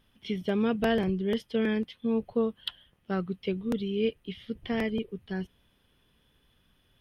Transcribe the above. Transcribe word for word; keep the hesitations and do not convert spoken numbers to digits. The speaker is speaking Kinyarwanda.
Tizama Bar and Restaurant nk'uko baguteguriye ifutari utasanga ahandi.